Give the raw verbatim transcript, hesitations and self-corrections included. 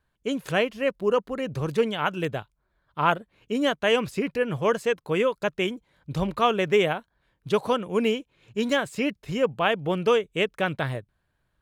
ᱤᱧ ᱯᱷᱞᱟᱭᱤᱴ ᱨᱮ ᱯᱩᱨᱟᱹᱯᱩᱨᱤ ᱫᱷᱳᱨᱡᱳᱧ ᱟᱫ ᱞᱮᱫᱟ ᱟᱨ ᱤᱧᱟᱹᱜ ᱛᱟᱭᱚᱢ ᱥᱤᱴ ᱨᱮᱱ ᱦᱚᱲ ᱥᱮᱫ ᱠᱚᱭᱚᱜ ᱠᱟᱛᱮᱧ ᱫᱷᱚᱢᱠᱟᱣ ᱞᱮᱫᱮᱭᱟ ᱡᱚᱠᱷᱚᱱ ᱩᱱᱤ ᱤᱧᱟᱹᱜ ᱥᱤᱴ ᱛᱷᱤᱭᱟᱹ ᱵᱟᱭ ᱵᱚᱱᱫᱚᱭ ᱮᱫ ᱠᱟᱱ ᱛᱟᱦᱮᱸᱫ ᱾